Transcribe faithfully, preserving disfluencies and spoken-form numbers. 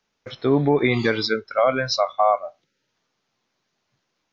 Vertubo in der zentralen Sahara.